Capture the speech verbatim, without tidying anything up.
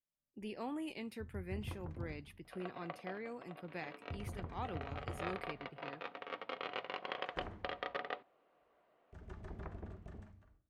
The only interprovincial bridge between Ontario and Quebec east of Ottawa is located here.